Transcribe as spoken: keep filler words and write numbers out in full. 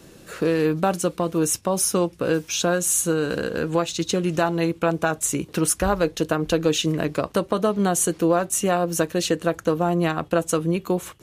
w bardzo podły sposób przez właścicieli danej plantacji truskawek czy tam czegoś innego. To podobna sytuacja w zakresie traktowania pracowników